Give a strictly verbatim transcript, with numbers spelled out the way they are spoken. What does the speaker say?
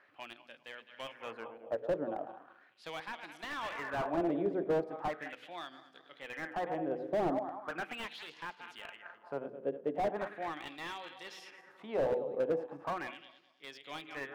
component that they're, both of those are, are children of. So what happens now is that when the user goes to type in the form, they're, okay, they're going to type into this form, but nothing actually happens yet. So the, the, they type in the form, and now this field, or this component, is going to